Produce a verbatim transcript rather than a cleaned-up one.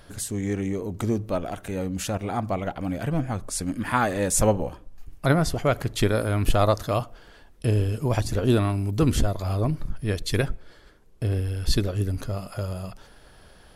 kasoo yeerayo oo gadood baa la arkaya mushaar la'aan baa laga cabanaya arrimaha maxaa maxaa sabab ah arrimahaas waxba ka jira mushaaradka ee waxa jira ciidan muddo mushaar qaadan ayaa jira sida ciidanka